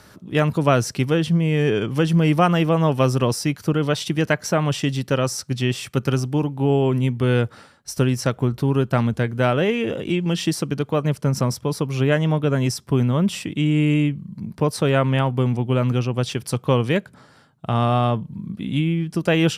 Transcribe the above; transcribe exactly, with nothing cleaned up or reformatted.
Jan Kowalski, weźmie, weźmy Iwana Iwanowa z Rosji, który właściwie tak samo siedzi teraz gdzieś w Petersburgu, niby stolica kultury tam i tak dalej i myśli sobie dokładnie w ten sam sposób, że ja nie mogę na niej spłynąć i po co ja miałbym w ogóle angażować się w cokolwiek. I tutaj